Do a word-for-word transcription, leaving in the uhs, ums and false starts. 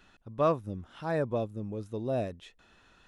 Above them, high above them, was the ledge.